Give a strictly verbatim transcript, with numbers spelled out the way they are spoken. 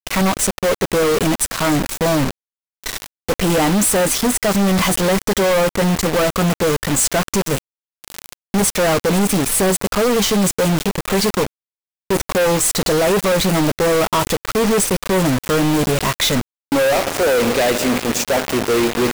cannot support the bill in its current form. The P M says his government has left the door open to work on the bill constructively. Mister Albanese says the coalition is being hypocritical, with calls to delay voting on the bill after previously calling for immediate action. We're up for engaging constructively with